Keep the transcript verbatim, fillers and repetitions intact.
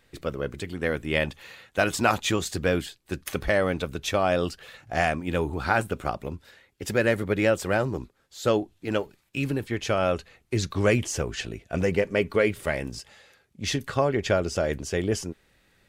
by the way, particularly there at the end, that it's not just about the, the parent of the child, um, you know, who has the problem. It's about everybody else around them. So, you know, even if your child is great socially and they get make great friends, you should call your child aside and say, listen,